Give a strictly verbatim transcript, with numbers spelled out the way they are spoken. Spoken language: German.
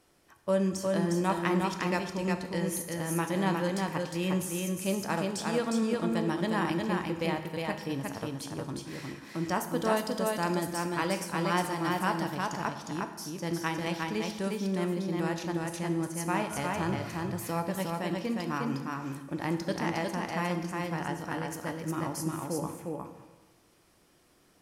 Und, und äh, noch ein noch wichtiger, ein wichtiger Punkt, Punkt ist, äh, Marina, Marina wird Kathlens Kind adoptieren, adoptieren und wenn Marina ein Kind gebärt, wird Kathleen es adoptieren. Und das bedeutet, dass damit Alex formal seine Vaterrechte abgibt, denn rein rechtlich dürfen nämlich in Deutschland bisher nur zwei Eltern das Sorgerecht für ein Kind haben. Und ein dritter Elternteil, in diesem Fall also Alex, bleibt immer außen vor.